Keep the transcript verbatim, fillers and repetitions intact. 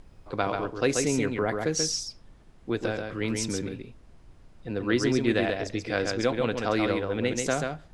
about replacing your breakfast with a green smoothie. And the reason we do that is because we don't want to tell you to eliminate stuff.